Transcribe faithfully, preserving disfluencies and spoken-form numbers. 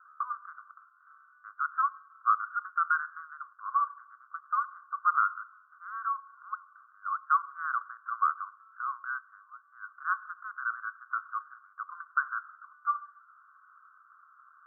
contenuti. Detto ciò, vado subito a dare il benvenuto all'ospite di quest'oggi. Sto parlando di Piero Montillo. Ciao Piero, ben trovato. Ciao, grazie, buonasera. Grazie a te per aver accettato il nostro invito. Come stai innanzitutto?